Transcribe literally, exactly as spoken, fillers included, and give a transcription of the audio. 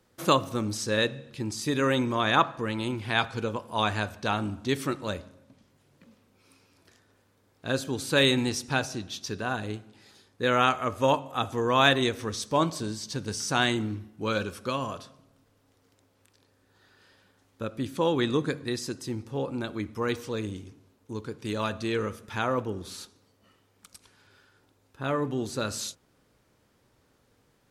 Both of them said, considering my upbringing, how could I have done differently? As we'll see in this passage today, there are a, vo- a variety of responses to the same word of God. But before we look at this, it's important that we briefly look at the idea of parables. Parables are